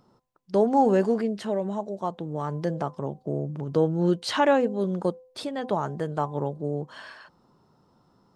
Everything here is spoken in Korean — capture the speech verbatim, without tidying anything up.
너무 외국인처럼 하고 가도 뭐 안 된다 그러고, 뭐 너무 차려입은 것 티내도 안 된다 그러고,